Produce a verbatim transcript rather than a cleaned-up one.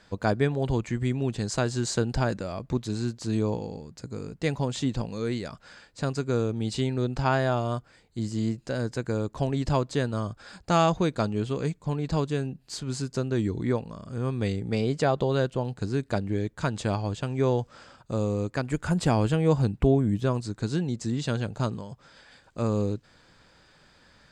改变 MotoGP 目前赛事生态的啊，不只是只有这个电控系统而已啊，像这个米其林轮胎啊，以及呃这个空力套件啊，大家会感觉说，哎，空力套件是不是真的有用啊？因为每每一家都在装，可是感觉看起来好像又呃感觉看起来好像又很多余这样子。可是你仔细想想看哦，呃。